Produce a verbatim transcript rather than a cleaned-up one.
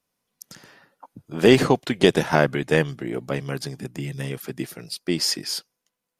They hope to get a hybrid embryo by merging the D N A of a different species.